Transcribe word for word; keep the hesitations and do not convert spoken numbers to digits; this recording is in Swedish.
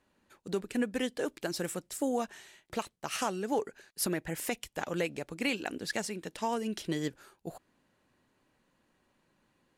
Och då kan du bryta upp den så du får två platta halvor som är perfekta att lägga på grillen. Du ska alltså inte ta din kniv och